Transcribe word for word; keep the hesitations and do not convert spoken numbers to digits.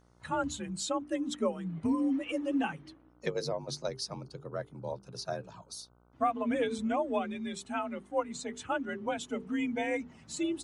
Constant, something's going boom in the night. It was almost like someone took a wrecking ball to the side of the house. Problem is, no one in this town of forty-six hundred west of Green Bay seems